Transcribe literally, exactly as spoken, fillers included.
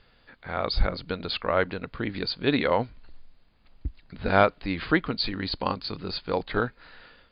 as has been described in a previous video, that the frequency response of this filter